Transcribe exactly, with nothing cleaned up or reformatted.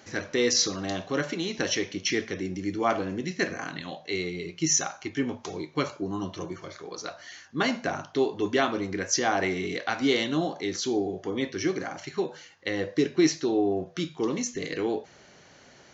Tartesso non è ancora finita, c'è chi cerca di individuarla nel Mediterraneo e chissà che prima o poi qualcuno non trovi qualcosa. Ma intanto dobbiamo ringraziare Avieno e il suo poemetto geografico eh, per questo piccolo mistero